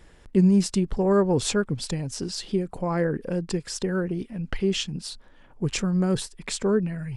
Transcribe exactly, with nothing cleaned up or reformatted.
In these deplorable circumstances he acquired a dexterity and patience which were most extraordinary.